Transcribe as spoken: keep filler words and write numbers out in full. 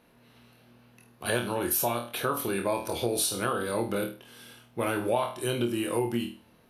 I hadn't really thought carefully about the whole scenario, but when I walked into the O B